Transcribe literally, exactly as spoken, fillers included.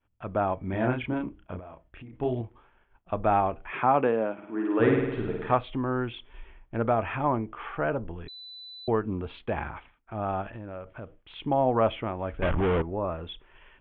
about management, about people, about how to relate to the customers, and about how incredibly important the staff uh, in a, a small restaurant like that really was.